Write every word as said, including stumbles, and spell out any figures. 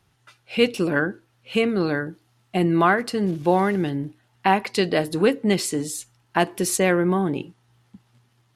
Hitler, Himmler, and Martin Bormann acted as witnesses at the ceremony.